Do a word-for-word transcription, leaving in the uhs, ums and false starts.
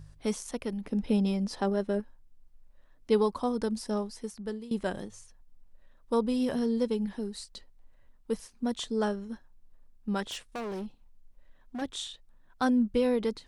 his second companions, however, they will call themselves his believers, will be a living host, with much love, much folly, much unbearded